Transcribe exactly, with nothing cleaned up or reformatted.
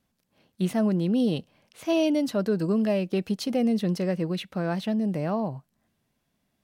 이상우 님이 새해에는 저도 누군가에게 빛이 되는 존재가 되고 싶어요 하셨는데요.